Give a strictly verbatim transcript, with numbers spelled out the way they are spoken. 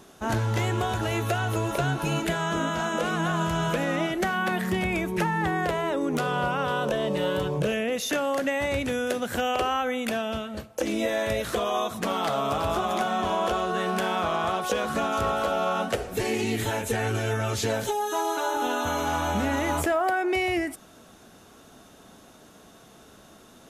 Die mogelijk van hoe van kina. Benarchiv peun malena. Leshonenu l'charina. Tiyei chochma. Lenafshecha. V'yichater l'roshecha. Mitzor mit.